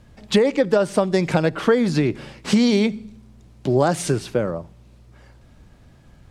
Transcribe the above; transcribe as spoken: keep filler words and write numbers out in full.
Jacob does something kind of crazy. He blesses Pharaoh.